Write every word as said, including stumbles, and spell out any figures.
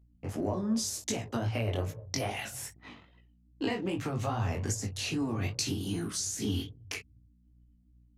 if one step ahead of death. Let me provide the security you seek.